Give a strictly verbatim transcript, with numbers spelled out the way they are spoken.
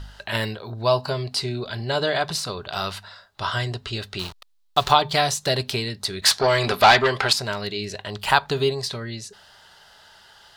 and welcome to another episode of Behind the P F P, a podcast dedicated to exploring the vibrant personalities and captivating stories